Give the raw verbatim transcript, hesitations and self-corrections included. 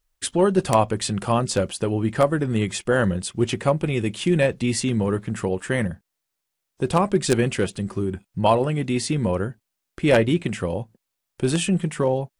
explored the topics and concepts that will be covered in the experiments which accompany the Q net D C motor control trainer. The topics of interest include modeling a D C motor, P I D control, position control,